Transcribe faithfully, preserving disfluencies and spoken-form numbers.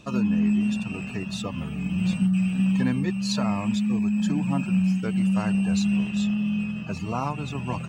other navies to locate submarines, can emit sounds over two hundred thirty-five decibels, as loud as a rocket.